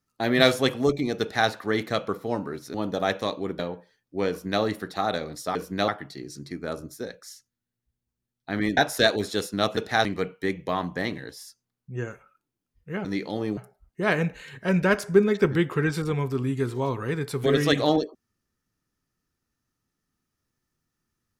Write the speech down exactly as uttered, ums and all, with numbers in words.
I mean, I was like looking at the past Grey Cup performers. One that I thought would have been was Nelly Furtado and Socrates in two thousand six. I mean, that set was just nothing passing but big bomb bangers. Yeah. Yeah. And the only Yeah, and and that's been like the big criticism of the league as well, right? It's a very But it's like only